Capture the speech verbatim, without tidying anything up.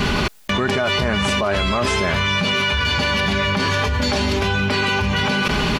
Workout pants by a Mustang.